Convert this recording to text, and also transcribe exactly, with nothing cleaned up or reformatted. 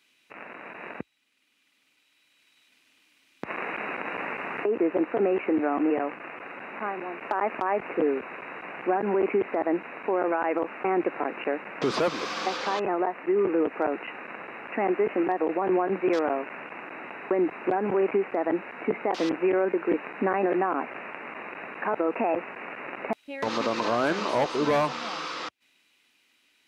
eight is information Romeo. Time one five five two. Runway two seven for arrival and departure. two seven. S I L S Zulu approach. Transition level one one zero. Wind runway two seven, two seven zero degrees, nine or not. Cub okay. Kommen wir dann rein, auch über